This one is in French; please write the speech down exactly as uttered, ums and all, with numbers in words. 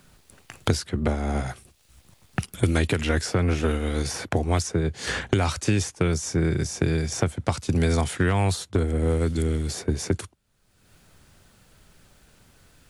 parce que bah Michael Jackson, je, c'est, pour moi, c'est l'artiste, c'est, c'est, ça fait partie de mes influences, de, de, c'est, c'est tout.